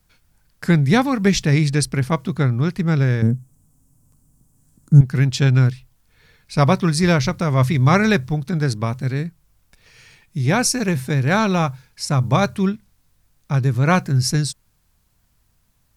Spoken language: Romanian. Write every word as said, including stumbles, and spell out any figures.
Când ea vorbește aici despre faptul că în ultimele încrâncenări sabatul zilei a șaptea va fi marele punct în dezbatere, ea se referea la sabatul adevărat în sensul